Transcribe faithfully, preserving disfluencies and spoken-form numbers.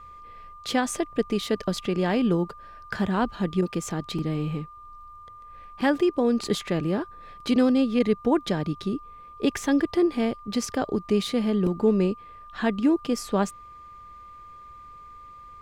छियासठ प्रतिशत ऑस्ट्रेलियाई लोग खराब हड्डियों के साथ जी रहे हैं। हेल्दी बोन्स ऑस्ट्रेलिया, जिन्होंने ये रिपोर्ट जारी की, एक संगठन है जिसका उद्देश्य है लोगों में हड्डियों के स्वास्थ्य